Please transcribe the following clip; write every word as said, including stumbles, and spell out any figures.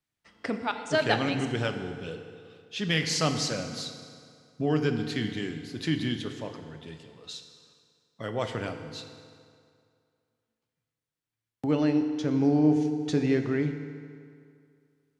Compri so Okay, I'm that gonna makes move ahead a little bit. She makes some sense, more than the two dudes. The two dudes are fucking ridiculous. All right, watch what happens. Willing to move to the agree?